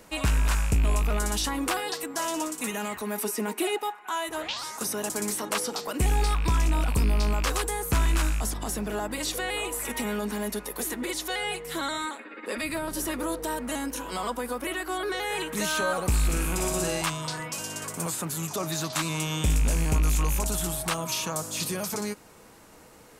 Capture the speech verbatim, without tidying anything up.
Nuova collana shine bright like a diamond, mi gridano come fossi una K-pop idol. Questo rapper mi sta addosso da quando ero una minor, da quando non avevo designer. Ho, ho sempre la bitch face che tiene lontane tutte queste bitch fake, huh? Baby girl, tu sei brutta dentro, non lo puoi coprire col make-up. Liscio rosso il volo dei, nonostante tutto il viso clean. Lei mi manda solo foto su Snapchat, ci tiene a farmi